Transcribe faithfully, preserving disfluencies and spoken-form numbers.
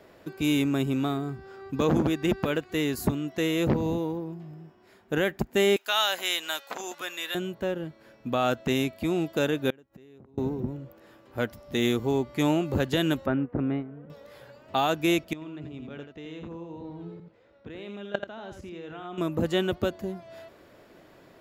की महिमा बहुविधि पढ़ते सुनते हो, रटते काहे न खूब निरंतर, बातें क्यों कर गढ़ते हो। हटते हो क्यों भजन पंथ में, आगे क्यों नहीं बढ़ते हो। प्रेम लता सी राम भजन पथ,